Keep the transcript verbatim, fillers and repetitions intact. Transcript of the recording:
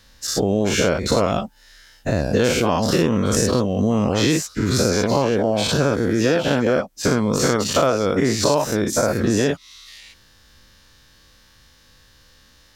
Faut, euh, voilà. Euh, je vais rentrer, dans mon registre, vous savez, moi, j'ai branché la plusieurs, j'aime bien, c'est le modèle pas, et fort, et ça veut dire,